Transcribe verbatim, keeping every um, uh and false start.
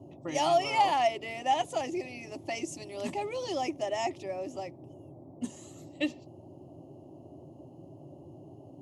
Oh yeah, I do. That's why I was giving you the face when you're like, I really like that actor. I was like.